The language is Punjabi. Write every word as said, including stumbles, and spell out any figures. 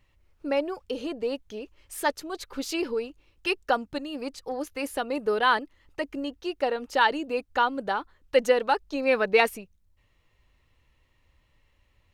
ਮੈਨੂੰ ਇਹ ਦੇਖ ਕੇ ਸੱਚਮੁੱਚ ਖੁਸ਼ੀ ਹੋਈ ਕੀ ਕੰਪਨੀ ਵਿੱਚ ਉਸ ਦੇ ਸਮੇਂ ਦੌਰਾਨ ਤਕਨੀਕੀ ਕਰਮਚਾਰੀ ਦੇ ਕੰਮ ਦਾ ਤਜਰਬਾ ਕਿਵੇਂ ਵਧਿਆ ਸੀ।